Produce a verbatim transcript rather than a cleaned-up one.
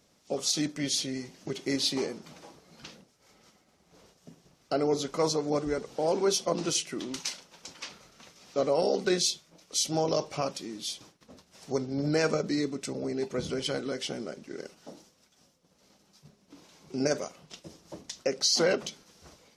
of C P C with A C N. And it was because of what we had always understood, that all these smaller parties would never be able to win a presidential election in Nigeria. Never. Except